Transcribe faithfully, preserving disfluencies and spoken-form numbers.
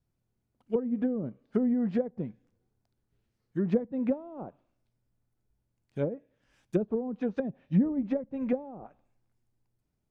What are you doing? Who are you rejecting? You're rejecting God. Okay? That's what I want you to understand. You're rejecting God.